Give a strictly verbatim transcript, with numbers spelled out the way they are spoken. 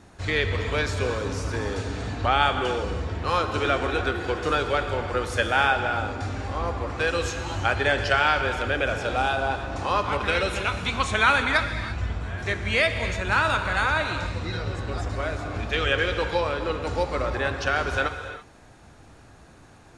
Que por supuesto, este, Pablo, no, tuve la fortuna de jugar con por Celada, no, porteros, Adrián Chávez, también me la Celada, no, porteros. Ah, dijo Celada, mira, de pie con Celada, caray. Por supuesto, y te digo, y a mí me tocó, a mí no le tocó, pero Adrián Chávez, ¿no?